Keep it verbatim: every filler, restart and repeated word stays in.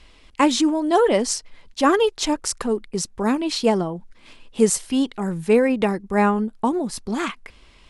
As you will notice, Johnny Chuck's coat is brownish yellow. His feet are very dark brown, almost black.